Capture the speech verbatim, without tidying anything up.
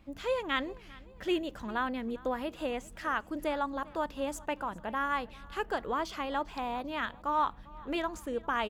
ถ้าอย่างนั้นคลินิกของเราเนี่ยมีตัวให้เทสค่ะคุณเจลองรับตัวเทสไปก่อนก็ได้ถ้าเกิดว่าใช้แล้วแพ้เนี่ยก็ไม่ต้องซื้อไป